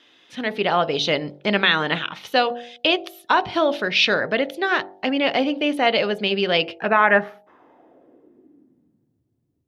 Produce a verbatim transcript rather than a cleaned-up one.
six hundred feet of elevation in a mile and a half. So it's uphill for sure, but it's not, I mean, I think they said it was maybe like about a